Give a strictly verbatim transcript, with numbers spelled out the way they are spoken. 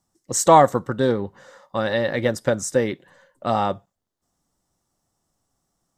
a star for Purdue uh, against Penn State. Uh,